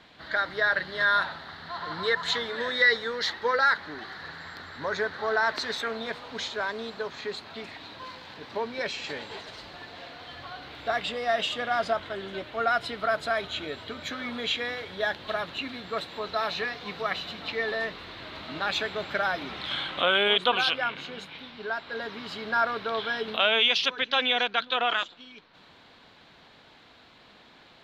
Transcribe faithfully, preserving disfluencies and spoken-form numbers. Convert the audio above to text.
Kawiarnia nie przyjmuje już Polaków. Może Polacy są niewpuszczani do wszystkich pomieszczeń. Także ja jeszcze raz apeluję, Polacy, wracajcie, tu czujmy się jak prawdziwi gospodarze i właściciele naszego kraju. E, Pozdrawiam dobrze. wszystkich dla telewizji narodowej. E, jeszcze pytanie redaktora.